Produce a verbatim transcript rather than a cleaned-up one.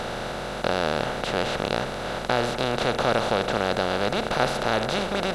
چی بهش میگن از اینکه کار خودتون رو ادامه بدید، پس ترجیح میدید